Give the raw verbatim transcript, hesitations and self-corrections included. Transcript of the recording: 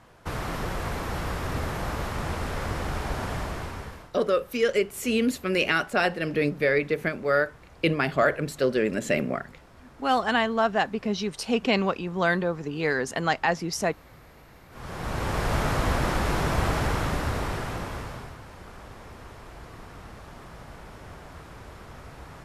Although it feel it seems from the outside that I'm doing very different work, in my heart I'm still doing the same work. Well, and I love that because you've taken what you've learned over the years, and like as you said,